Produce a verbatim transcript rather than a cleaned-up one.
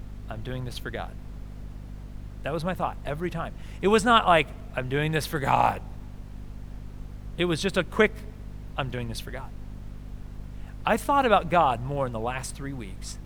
I'm doing this for God. That was my thought every time. It was not like, I'm doing this for God. It was just a quick, I'm doing this for God. I thought about God more in the last three weeks